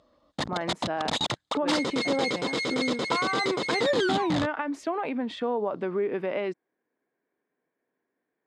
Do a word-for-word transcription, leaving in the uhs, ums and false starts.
mindset. What makes you feel like that? Mm. Um, I don't know, you know, I'm still not even sure what the root of it is.